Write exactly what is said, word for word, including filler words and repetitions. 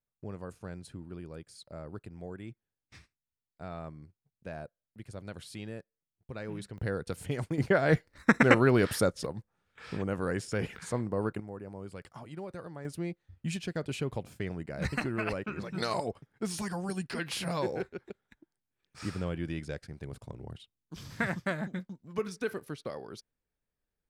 one of our friends who really likes uh, Rick and Morty. Um, that because I've never seen it, but I always compare it to Family Guy. And it really upsets them. Whenever I say something about Rick and Morty, I'm always like, oh, you know what that reminds me? You should check out the show called Family Guy. I think you'd really like it. He's like, no, this is like a really good show. Even though I do the exact same thing with Clone Wars. But it's different for Star Wars.